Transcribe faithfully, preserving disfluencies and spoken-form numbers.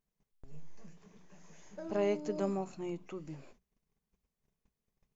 проекты домов на ютубе